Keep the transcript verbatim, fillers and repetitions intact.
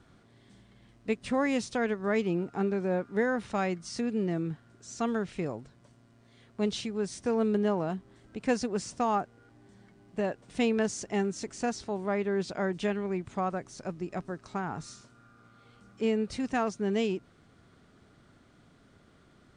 Victoria started writing under the rarefied pseudonym Summerfield when she was still in Manila, because it was thought that famous and successful writers are generally products of the upper class. In two thousand eight,